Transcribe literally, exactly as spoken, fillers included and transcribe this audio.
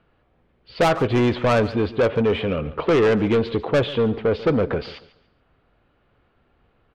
Socrates finds this definition unclear and begins to question Thrasymachus.